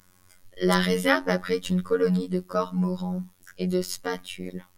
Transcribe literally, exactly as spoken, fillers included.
La réserve abrite une colonie de cormorans et de spatules.